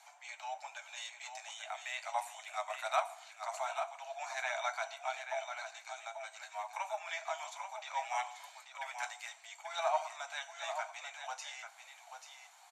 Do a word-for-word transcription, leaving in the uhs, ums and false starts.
bido kun da ne bitini ame ala fudi abakada kafana ko dogo here ala kadi ani ko ala kadi kan la kadi ma ko ko mun anyo so ko di o ma do be tadige bi ko yala awon na tay ka benin wati wati